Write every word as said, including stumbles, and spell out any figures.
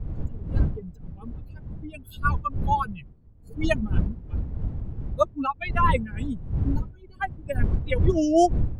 ยากเย็นจังว่ามันแค่เคลี้ยงข้าวก้อนๆเนี่ยเคลี้ยงมาแล้วกูรับไม่ได้ไงกูรับไม่ได้กูแดกก๋วยเตี๋ยวอยู่